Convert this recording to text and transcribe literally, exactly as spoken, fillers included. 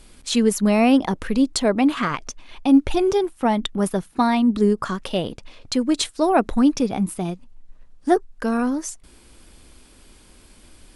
She was wearing a pretty turban hat, and pinned in front was a fine blue cockade, to which Flora pointed and said, "Look, girls."